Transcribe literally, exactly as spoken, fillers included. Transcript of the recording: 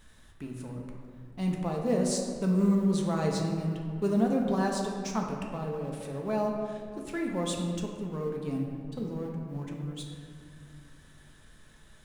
B. Thorpe. And by this, the moon was rising, and with another blast of trumpet by way of farewell, the three horsemen took the road again to Lord Mortimer's